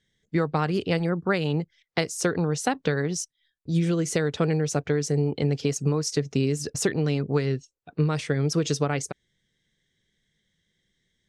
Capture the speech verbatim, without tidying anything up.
your body and your brain at certain receptors, usually serotonin receptors in, in the case of most of these, certainly with mushrooms, which is what I